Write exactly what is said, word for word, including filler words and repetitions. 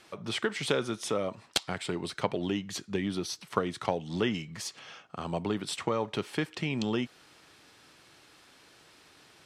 The scripture says it's, uh, actually it was a couple leagues. They use this phrase called leagues. Um, I believe it's twelve to fifteen leagues.